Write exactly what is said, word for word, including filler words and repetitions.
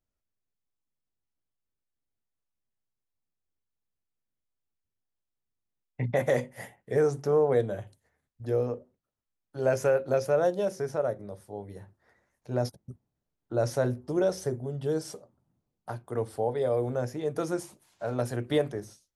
Eso estuvo buena. Yo, las, a- las arañas es aracnofobia. Las, las alturas, según yo, es acrofobia o una así. Entonces, a las serpientes.